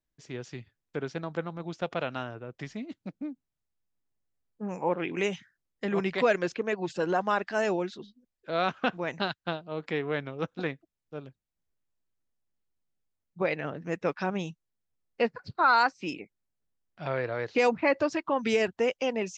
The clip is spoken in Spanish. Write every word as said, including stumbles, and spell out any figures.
sí o sí. Pero ese nombre no me gusta para nada. ¿A ti sí? Mm, horrible. El Ok. único Hermes que me gusta es la marca de bolsos. Ah, Bueno, ok, bueno, dale, dale. bueno, me toca a mí. Esto es fácil. A ver, a ver. ¿Qué objeto se convierte en el